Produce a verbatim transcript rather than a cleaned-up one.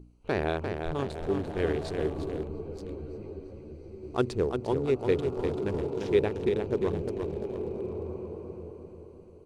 Player passed through various stages until, on the occasion, she had acted at the right.